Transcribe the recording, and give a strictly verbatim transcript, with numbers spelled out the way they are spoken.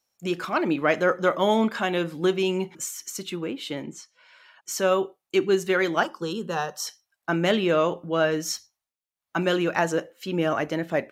the economy, right? Their, their own kind of living s- situations. So it was very likely that Amelio was, Amelio as a female identified